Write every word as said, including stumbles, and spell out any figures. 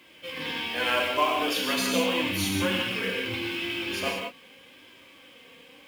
And I bought this Rust-Oleum spring grid.